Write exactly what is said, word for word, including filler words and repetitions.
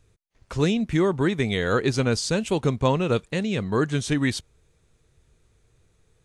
Clean, pure breathing air is an essential component of any emergency response.